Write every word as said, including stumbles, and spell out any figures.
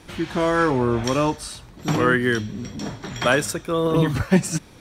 Your car or what else? Or your bicycle. Your bicycle.